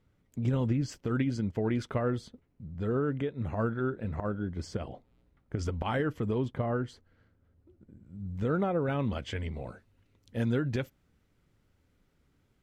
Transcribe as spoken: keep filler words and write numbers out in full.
you know, these thirties and forties cars, they're getting harder and harder to sell because the buyer for those cars, they're not around much anymore. And they're diff-